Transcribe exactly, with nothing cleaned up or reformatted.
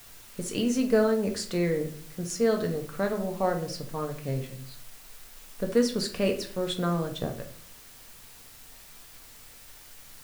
Its easygoing exterior concealed an incredible hardness upon occasions, but this was Kate's first knowledge of it.